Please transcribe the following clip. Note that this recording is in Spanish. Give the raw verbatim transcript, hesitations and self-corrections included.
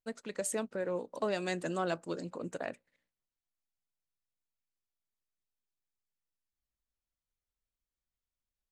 una explicación, pero obviamente no la pude encontrar.